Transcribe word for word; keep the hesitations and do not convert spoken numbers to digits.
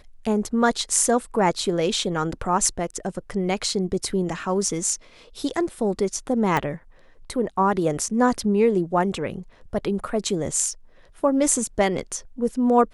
and much self-gratulation on the prospect of a connection between the houses, he unfolded the matter to an audience not merely wondering, but incredulous. For Missus Bennet, with more